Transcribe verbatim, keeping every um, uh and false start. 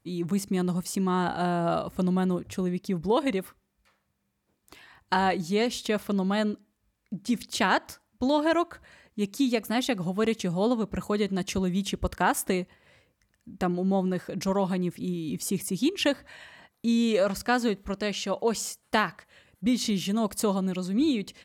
і висміяного всіма е, феномену чоловіків-блогерів, е, є ще феномен дівчат-блогерок, які, як знаєш, як говорячі голови, приходять на чоловічі подкасти, там умовних Джо Роганів і, і всіх цих інших, і розказують про те, що ось так, більшість жінок цього не розуміють,